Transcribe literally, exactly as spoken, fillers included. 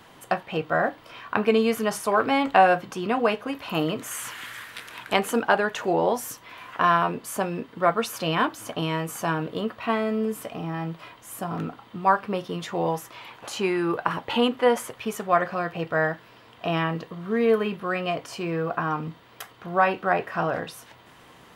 of paper. I'm going to use an assortment of Dina Wakley paints and some other tools, um, some rubber stamps and some ink pens and some mark making tools to uh, paint this piece of watercolor paper and really bring it to um, bright, bright colors.